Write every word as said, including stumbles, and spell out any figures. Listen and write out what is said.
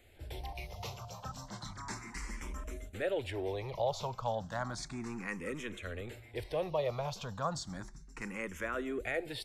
Metal jeweling, also called damascening and engine turning, if done by a master gunsmith, can add value and distinction